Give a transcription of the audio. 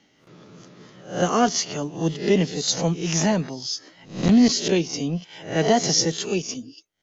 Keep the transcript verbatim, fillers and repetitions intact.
The article would benefit from examples demonstrating the dataset weighting.